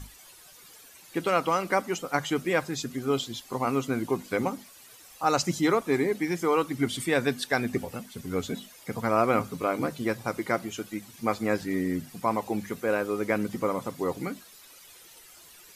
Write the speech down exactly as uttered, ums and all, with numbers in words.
Και τώρα το αν κάποιος αξιοποιεί αυτές τις επιδόσεις προφανώς είναι δικό του θέμα, αλλά στη χειρότερη, επειδή θεωρώ ότι η πλειοψηφία δεν τις κάνει τίποτα σε επιδόσεις και το καταλαβαίνω αυτό το πράγμα, και γιατί θα πει κάποιος ότι μας νοιάζει που πάμε ακόμη πιο πέρα εδώ, δεν κάνουμε τίποτα με αυτά που έχουμε.